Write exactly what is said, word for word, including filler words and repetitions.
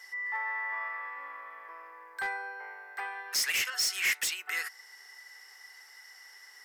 Slyšel jsi již příběh